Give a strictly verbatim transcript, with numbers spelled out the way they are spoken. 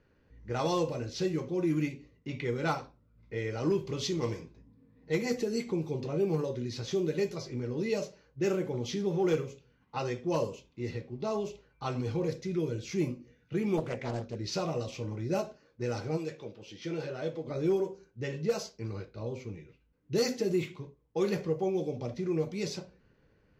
grabado para el sello Colibrí y que verá eh, la luz próximamente. En este disco encontraremos la utilización de letras y melodías de reconocidos boleros, adecuados y ejecutados al mejor estilo del swing, ritmo que caracterizara la sonoridad de las grandes composiciones de la época de oro del jazz en los Estados Unidos. De este disco, hoy les propongo compartir una pieza